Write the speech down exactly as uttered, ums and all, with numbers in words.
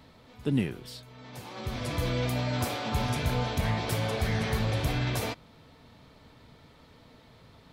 the news.